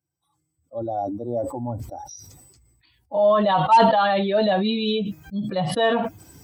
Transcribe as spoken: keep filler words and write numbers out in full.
Hola Andrea, ¿cómo estás? Hola Pata y hola Vivi, un placer.